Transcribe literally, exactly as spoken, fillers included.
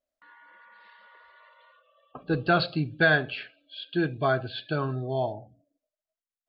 The dusty bench stood by the stone wall.